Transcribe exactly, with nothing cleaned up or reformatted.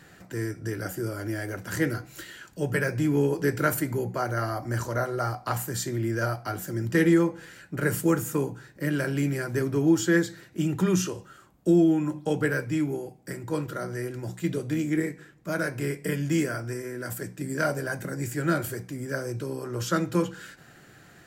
de, de la ciudadanía de Cartagena. Operativo de tráfico para mejorar la accesibilidad al cementerio, refuerzo en las líneas de autobuses, incluso un operativo en contra del mosquito tigre para que el día de la festividad, de la tradicional festividad de Todos los Santos,